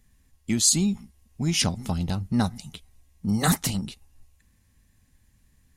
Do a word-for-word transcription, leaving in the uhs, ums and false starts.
You see, we shall find out nothing. Nothing!